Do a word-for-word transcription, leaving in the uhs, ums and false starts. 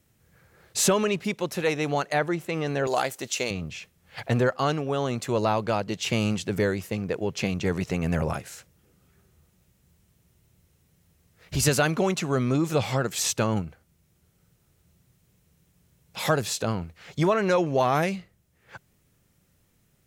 So many people today, they want everything in their life to change, and they're unwilling to allow God to change the very thing that will change everything in their life. He says, I'm going to remove the heart of stone. Heart of stone. You want to know why